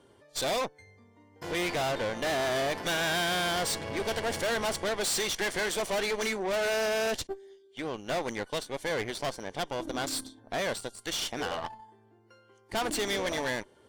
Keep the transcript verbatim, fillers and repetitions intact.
So, we got our neck mask. You got the Great Fairy Mask. Wherever sea stray fairies will follow you when you wear it. You'll know when you're close to a fairy who's lost in the temple of the masked Iris. That's the Shimmer. Come and see me when you're wearing